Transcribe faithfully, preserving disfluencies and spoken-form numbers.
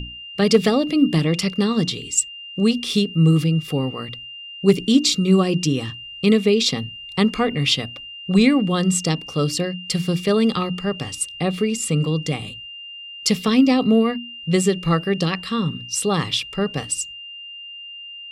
By developing better technologies, we keep moving forward. With each new idea, innovation, and partnership, we're one step closer to fulfilling our purpose every single day. To find out more, visit parker dot com slash purpose.